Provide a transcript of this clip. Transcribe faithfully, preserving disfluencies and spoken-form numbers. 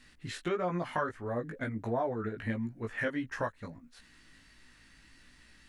He stood on the hearthrug and glowered at him with heavy truculence.